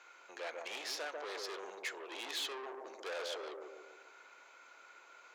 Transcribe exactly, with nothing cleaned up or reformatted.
garniza, puede ser un chorizo, un pedazo de